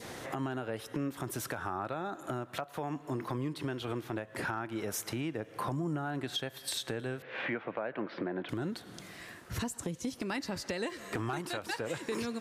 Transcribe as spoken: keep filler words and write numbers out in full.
An meiner Rechten Franziska Harder, äh, Plattform- und Community-Managerin von der K G S T, der Kommunalen Geschäftsstelle für Verwaltungsmanagement. Fast richtig, Gemeinschaftsstelle. Gemeinschaftsstelle.